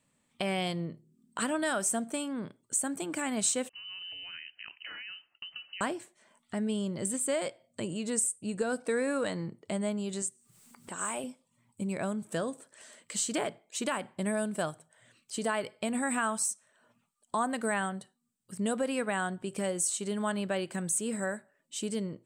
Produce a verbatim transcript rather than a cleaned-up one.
And I don't know, something something kind of shifted life. I mean, is this it? Like you just, you go through and, and then you just die in your own filth? Because she did. She died in her own filth. She died in her house on the ground with nobody around because she didn't want anybody to come see her. She didn't